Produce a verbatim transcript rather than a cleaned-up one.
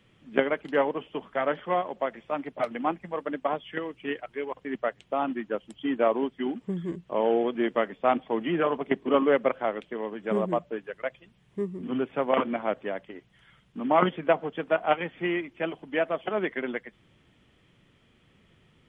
جګړه کې بیا ورسته ښکارا شو او پاکستان کې پارلیمان کې وربنې بحث شو چې هغه وخت د پاکستان د جاسوسي ادارو کې او د پاکستان فوجي ادارو په پوره لوی برخه غوښتي او جلال آباد په جګړه کې نو له سبا نه هاتیا کې نو ما وی چې دا خو چې دا هغه سي چل خو بیا تاسو را وکړل لکه